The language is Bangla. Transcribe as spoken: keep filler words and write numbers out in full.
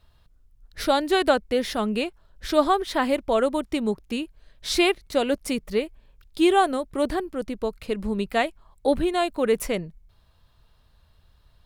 সঞ্জয় দত্তের সঙ্গে সোহম শাহের পরবর্তী মুক্তি, শের চলচ্চিত্রে কিরণও প্রধান প্রতিপক্ষের ভূমিকায় অভিনয় করেছেন।